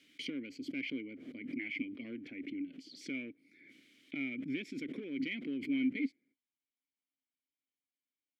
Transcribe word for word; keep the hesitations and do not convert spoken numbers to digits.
service, especially with like National Guard type units. So uh, this is a cool example of one based